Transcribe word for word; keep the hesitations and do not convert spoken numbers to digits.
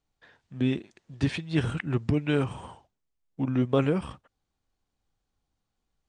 Mais définir le bonheur ou le malheur,